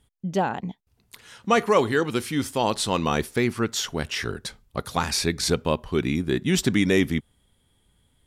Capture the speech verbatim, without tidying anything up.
done. Mike Rowe here with a few thoughts on my favorite sweatshirt, a classic zip-up hoodie that used to be navy